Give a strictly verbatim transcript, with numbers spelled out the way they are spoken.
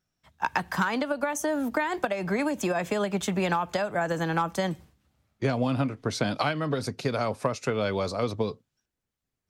a kind of aggressive grant, but I agree with you. I feel like it should be an opt-out rather than an opt-in. Yeah, one hundred percent. I remember as a kid how frustrated I was. I was about